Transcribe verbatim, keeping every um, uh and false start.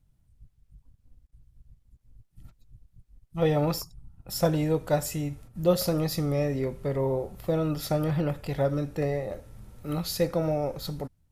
Habíamos salido casi dos años y medio, pero fueron dos años en los que realmente no sé cómo soportar.